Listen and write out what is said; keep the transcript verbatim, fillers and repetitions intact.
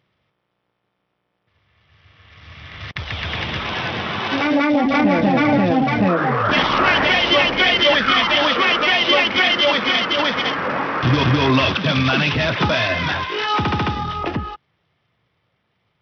You're locked to Manicast F M.